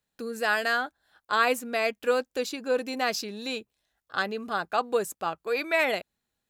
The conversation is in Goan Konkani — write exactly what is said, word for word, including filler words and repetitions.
तूं जाणा, आयज मॅट्रोंत तशी गर्दी नाशिल्ली आनी म्हाका बसपाकूय मेळ्ळें.